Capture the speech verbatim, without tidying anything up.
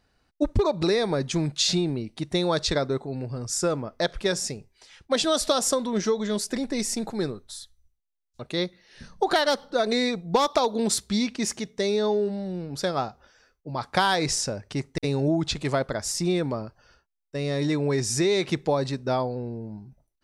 O problema de um time que tem um atirador como o Hans-Sama é porque, assim, imagina uma situação de um jogo de uns trinta e cinco minutos, ok? O cara ali bota alguns piques que tenham, sei lá, uma Kai'Sa, que tem um ult que vai pra cima, tem ali um E Z que pode dar um,